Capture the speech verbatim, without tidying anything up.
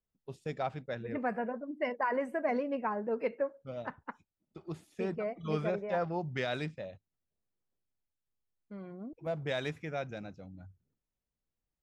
उससे काफी पहले। मुझे पता था तुम सैतालीस से पहले ही निकाल दोगे तुम। हाँ, तो उससे ठीक जो है, निकल क्लोजेस्ट है गया। वो बयालीस है। हम्म। तो मैं बयालीस के साथ जाना चाहूंगा।